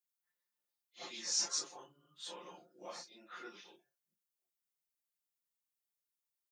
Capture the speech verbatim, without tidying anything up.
His saxophone solo was incredible.